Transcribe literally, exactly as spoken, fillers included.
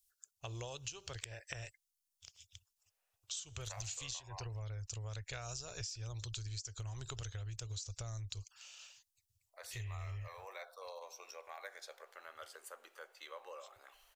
alloggio perché è super esatto, difficile no. trovare, trovare casa, e sia da un punto di vista economico perché la vita costa tanto. Eh sì, e... ma avevo letto sul giornale che c'è proprio un'emergenza abitativa a Bologna.